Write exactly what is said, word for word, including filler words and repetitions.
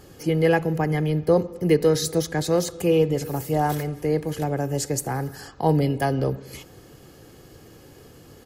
y el acompañamiento de todos estos casos que desgraciadamente pues la verdad es que están aumentando.